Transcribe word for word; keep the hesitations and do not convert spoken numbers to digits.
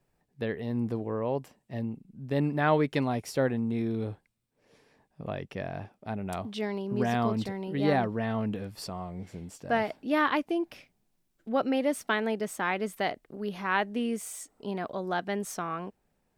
they're in the world, and then now we can like start a new, like uh, I don't know, journey, musical round, journey, yeah. yeah, round of songs and stuff. But yeah, I think what made us finally decide is that we had these, you know, eleven song